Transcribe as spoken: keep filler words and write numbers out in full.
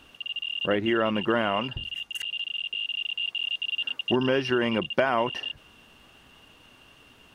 right here on the ground. We're measuring about